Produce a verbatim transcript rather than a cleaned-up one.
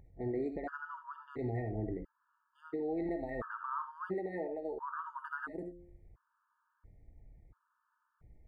അതുകൊണ്ട് ഈ കിട മയമാണ് കണ്ടില്ലേ, ഓയിലിൻ്റെ മയം ഓയിലിൻ്റെ മയം ഉള്ളത്